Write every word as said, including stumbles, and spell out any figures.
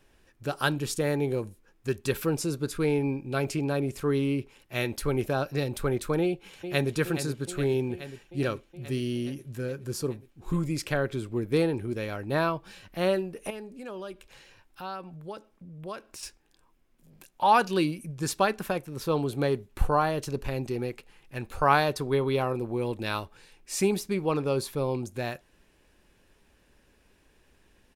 the understanding of the differences between nineteen ninety-three and twenty twenty, and the differences between, you know, the the the sort of who these characters were then and who they are now, and and you know, like um, what what oddly, despite the fact that the film was made prior to the pandemic and prior to where we are in the world now, seems to be one of those films that